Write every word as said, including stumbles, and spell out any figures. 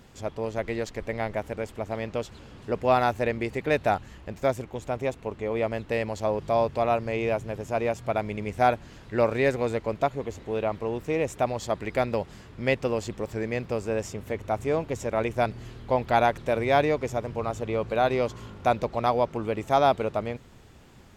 A todos aquellos que tengan que hacer desplazamientos lo puedan hacer en bicicleta, entre otras circunstancias porque obviamente hemos adoptado todas las medidas necesarias para minimizar los riesgos de contagio que se pudieran producir. Estamos aplicando métodos y procedimientos de desinfectación que se realizan con carácter diario, que se hacen por una serie de operarios, tanto con agua pulverizada, pero también